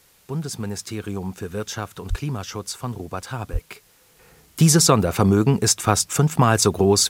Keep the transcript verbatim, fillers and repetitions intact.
Bundesministerium für Wirtschaft und Klimaschutz von Robert Habeck. Dieses Sondervermögen ist fast fünfmal so groß